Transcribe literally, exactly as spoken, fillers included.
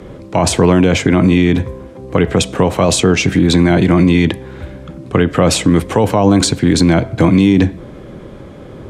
Boss Roller Index, we don't need. Buddy Press Profile Search, if you're using that, you don't need. Buddy Press Remove Profile Links, if you're using that, don't need.